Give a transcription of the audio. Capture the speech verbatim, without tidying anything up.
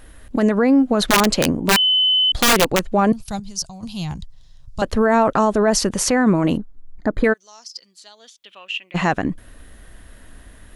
When the ring was wanting, Lord employed it with one from his own hand, but throughout all the rest of the ceremony appeared lost in zealous devotion to heaven.